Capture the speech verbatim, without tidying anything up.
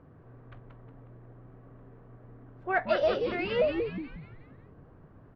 Four eight eight three.